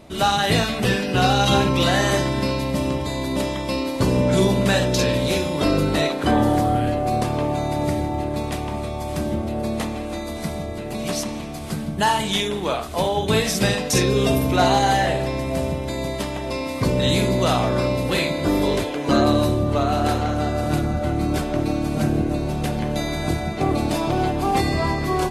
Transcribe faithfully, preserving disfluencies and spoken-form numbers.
Lion and ugly, who met you in the corn? Now you were always meant to fly. You are a wingful lover.